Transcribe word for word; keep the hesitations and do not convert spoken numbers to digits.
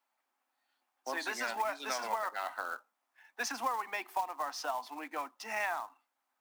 Once See, this again, is where this is where got hurt. This is where we make fun of ourselves when we go, damn.